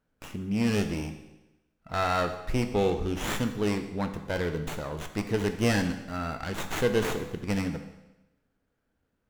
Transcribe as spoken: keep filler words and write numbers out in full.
community of people who simply want to better themselves. Because again, uh, I said this at the beginning of the